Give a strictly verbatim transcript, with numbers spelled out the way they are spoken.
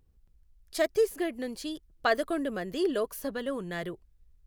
ఛత్తీస్గఢ్ నుంచి పదకొండు మంది లోక్సభలో ఉన్నారు.